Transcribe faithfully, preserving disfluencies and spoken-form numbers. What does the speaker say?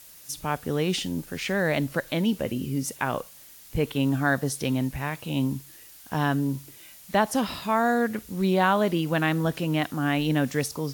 population for sure. And for anybody who's out picking, harvesting, and packing, um, that's a hard reality when I'm looking at my, you know, Driscoll's